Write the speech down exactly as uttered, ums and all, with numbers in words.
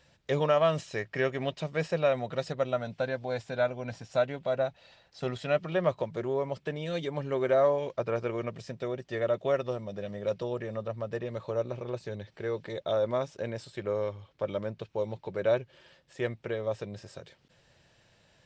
Es un avance. Creo que muchas veces la democracia parlamentaria puede ser algo necesario para solucionar problemas. Con Perú hemos tenido y hemos logrado, a través del gobierno del presidente Boric, llegar a acuerdos en materia migratoria, en otras materias, mejorar las relaciones. Creo que además en eso, si los parlamentos podemos cooperar, siempre va a ser necesario.